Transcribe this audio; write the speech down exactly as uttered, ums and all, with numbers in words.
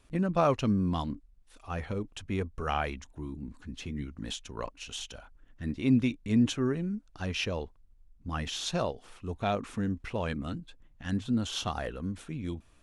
In about a month I hope to be a bridegroom, continued Mister Rochester, and in the interim I shall myself look out for employment and an asylum for you.